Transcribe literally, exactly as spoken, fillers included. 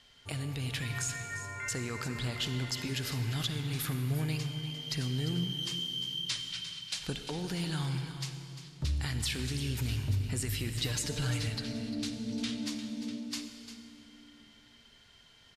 Ellen Beatrix, so your complexion looks beautiful not only from morning till noon, but all day long and through the evening, as if you'd just applied it.